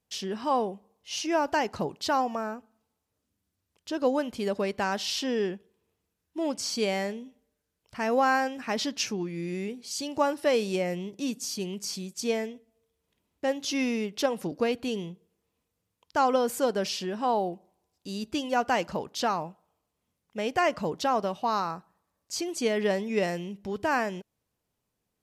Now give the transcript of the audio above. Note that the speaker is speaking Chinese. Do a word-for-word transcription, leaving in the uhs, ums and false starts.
时候需要戴口罩吗？这个问题的回答是，目前台湾还是处于新冠肺炎疫情期间。根据政府规定，倒垃圾的时候一定要戴口罩。没戴口罩的话，清洁人员不但